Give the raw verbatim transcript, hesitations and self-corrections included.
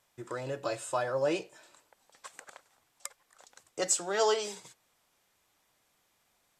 branded by Firelight. It's really